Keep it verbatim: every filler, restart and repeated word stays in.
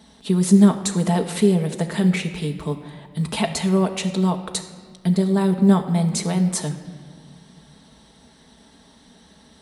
She was not without fear of the country people, and kept her orchard locked, and allowed not men to enter.